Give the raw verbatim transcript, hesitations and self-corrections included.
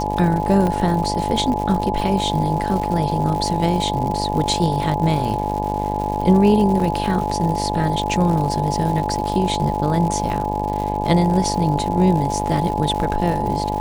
Arago found sufficient occupation in calculating observations which he had made, in reading the recounts in the Spanish journals of his own execution at Valencia, and in listening to rumours that it was proposed